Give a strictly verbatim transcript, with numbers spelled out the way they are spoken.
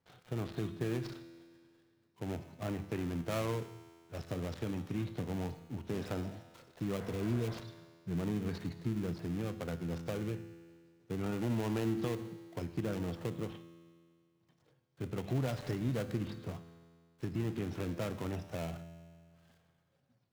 Yo no sé ustedes cómo han experimentado la salvación en Cristo, cómo ustedes han sido atraídos de manera irresistible al Señor para que los salve, pero en algún momento cualquiera de nosotros que procura seguir a Cristo se tiene que enfrentar con esta